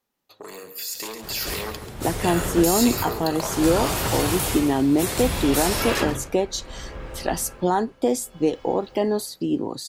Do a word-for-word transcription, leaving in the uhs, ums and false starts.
La canción apareció originalmente durante el sketch "Trasplantes de órganos vivos".